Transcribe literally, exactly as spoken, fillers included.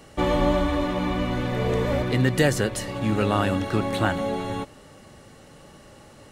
In the desert, you rely on good planning.